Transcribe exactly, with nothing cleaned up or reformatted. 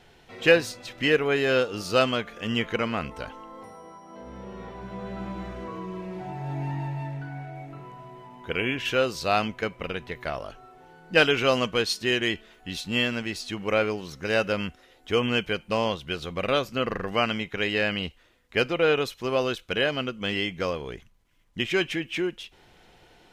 Часть первая. Замок некроманта. Крыша замка протекала. Я лежал на постели и с ненавистью буравил взглядом темное пятно с безобразно рваными краями, которое расплывалось прямо над моей головой. Еще чуть-чуть,